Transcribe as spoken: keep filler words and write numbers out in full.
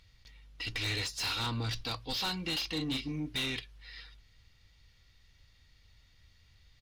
Тэдгээрээс цагаан морьтой улаан дээлтэй нэгэн бээр